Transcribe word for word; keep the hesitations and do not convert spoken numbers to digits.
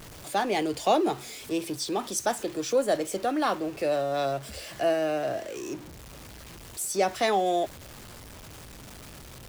femme et un autre homme, et effectivement qu'il se passe quelque chose avec cet homme-là. Donc, euh, euh, si après on...